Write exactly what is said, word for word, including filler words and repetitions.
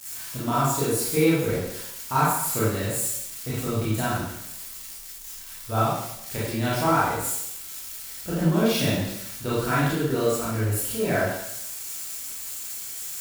The master's favorite asks for this, it will be done. Well, Katrina tries. But the merchant, though kind to the girls under his care,